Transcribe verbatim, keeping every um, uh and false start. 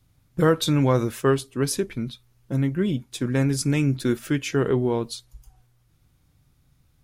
Burton was the first recipient, and agreed to lend his name to the future awards.